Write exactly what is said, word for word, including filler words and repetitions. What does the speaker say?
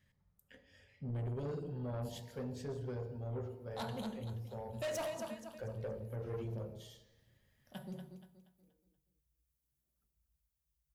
Medieval monstrances were more violent in form than contemporary ones.